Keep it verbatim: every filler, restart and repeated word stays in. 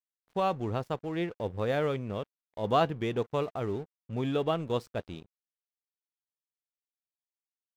খোৱা বুঢ়াচাপৰিৰ অভয়াৰণ্যত অবাধ বেদখল আৰু মূল্যবান গছ কাটি